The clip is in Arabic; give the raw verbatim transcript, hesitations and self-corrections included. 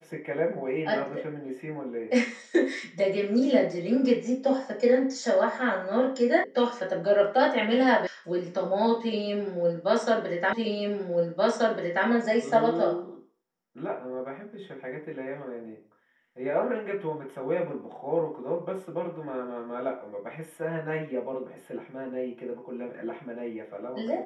نفس الكلام، هو إيه النهارده قد شم النسيم والّا إيه؟ ده جميلة، دي الرنجة دي تحفة كده، أنت تشوّحها على النار كده تحفة. طب جرّبتها تعملها ب والطماطم والبصل بتتعمل والبصل بتتعمل زي السلطة؟ ل لأ، ما باحبش الحاجات اللي هي ما يعني هي آه الرنجة بتبقى متسوية بالبخار وكدهوّة، بس برضه ما ما ما لأ، ما باحسّها نيّة برضه، باحس لحمها ني كده، باكل ل لحمة نيّة، فلأ ما لا، باحب